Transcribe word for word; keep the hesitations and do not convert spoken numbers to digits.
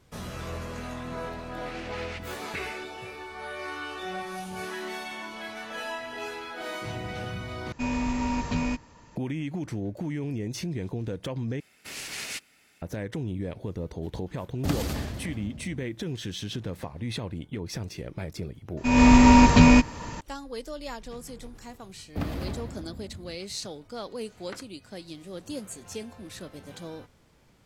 鼓励雇主雇佣年轻员工的招募媒在众议院获得投投票通过，距离具备正式实施的法律效力又向前迈进了一步。当维多利亚州最终开放时，维州可能会成为首个为国际旅客引入电子监控设备的州。